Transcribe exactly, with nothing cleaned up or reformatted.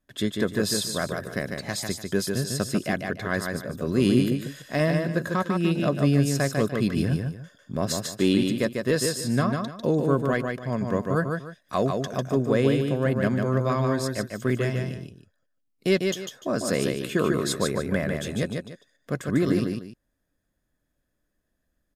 object of this rather fantastic business of the advertisement of the League and the copying of the encyclopedia must be to get this not over-bright pawnbroker out of the way for a number of hours every day. It was a curious way of managing it, but really